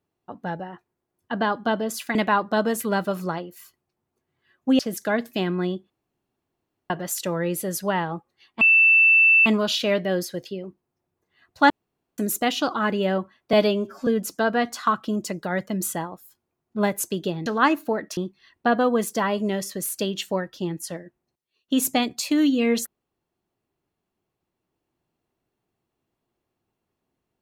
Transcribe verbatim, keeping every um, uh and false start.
Bubba, about Bubba's friend, about Bubba's love of life. We his Garth family Bubba stories as well, and, and we'll share those with you. Plus, some special audio that includes Bubba talking to Garth himself. Let's begin. July fourteenth, Bubba was diagnosed with stage four cancer. He spent two years